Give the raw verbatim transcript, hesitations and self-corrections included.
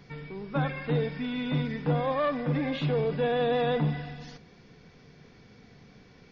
وقت بیداری شده